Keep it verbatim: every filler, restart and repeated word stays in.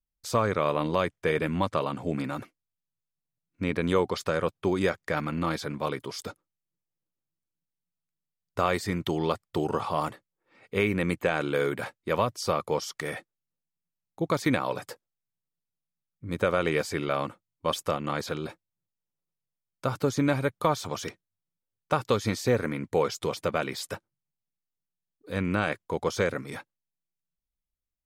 sairaalan laitteiden matalan huminan. Niiden joukosta erottuu iäkkäämmän naisen valitusta. Taisin tulla turhaan. Ei ne mitään löydä, ja vatsaa koskee. Kuka sinä olet? Mitä väliä sillä on, vastaan naiselle. Tahtoisin nähdä kasvosi. Tahtoisin sermin pois tuosta välistä. En näe koko sermiä.